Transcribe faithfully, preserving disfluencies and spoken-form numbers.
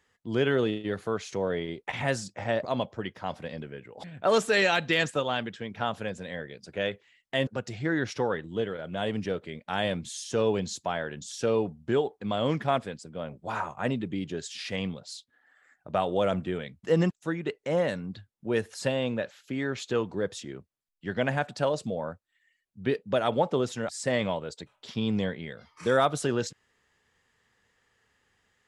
literally your first story has, has I'm a pretty confident individual. And let's say I dance the line between confidence and arrogance. Okay. And, but to hear your story, literally, I'm not even joking. I am so inspired and so built in my own confidence of going, wow, I need to be just shameless about what I'm doing. And then for you to end with saying that fear still grips you, you're going to have to tell us more. But, but I want the listener saying all this to keen their ear. They're obviously listening.